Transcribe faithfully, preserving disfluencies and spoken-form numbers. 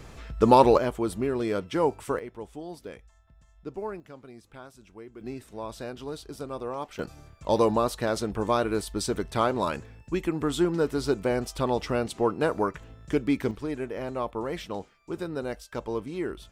The Model F was merely a joke for April Fool's Day. The Boring Company's passageway beneath Los Angeles is another option. Although Musk hasn't provided a specific timeline, we can presume that this advanced tunnel transport network could be completed and operational within the next couple of years.